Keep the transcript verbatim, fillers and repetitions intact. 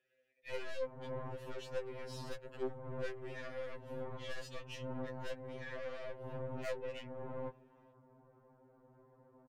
First then we have Senator, then we have Sausage, and then we have Hellbody.